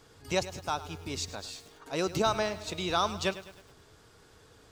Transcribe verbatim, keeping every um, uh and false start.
मध्यस्थता की पेशकश। अयोध्या में श्री राम जन्म